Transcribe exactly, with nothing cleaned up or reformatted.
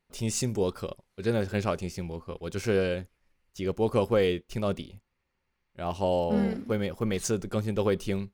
听新播客，我真的很少听新播客，我就是几个播客会听到底，然后会每会每次更新都会听，